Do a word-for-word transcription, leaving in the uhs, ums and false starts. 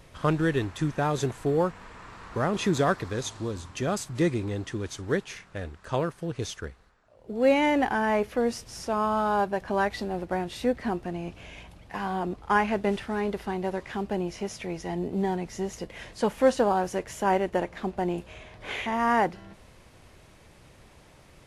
hundred in two thousand four, Brown Shoes Archivist was just digging into its rich and colorful history. When I first saw the collection of the Brown Shoe Company, um, I had been trying to find other companies' histories and none existed. So first of all, I was excited that a company had